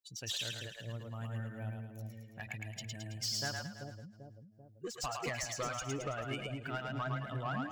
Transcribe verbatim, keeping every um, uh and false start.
since I started at Northern Miner around back in nineteen ninety-seven. This podcast is brought to you by the Yukon Mining Alliance.